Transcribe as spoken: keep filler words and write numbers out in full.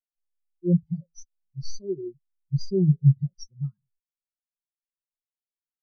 impacts the soul, the soul impacts the mind.